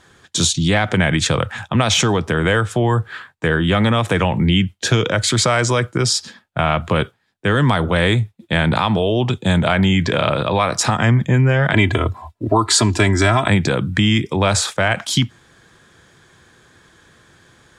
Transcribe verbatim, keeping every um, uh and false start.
just yapping at each other. I'm not sure what they're there for. They're young enough. They don't need to exercise like this, uh, but they're in my way, and I'm old and I need uh, a lot of time in there. I need to work some things out. I need to be less fat, keep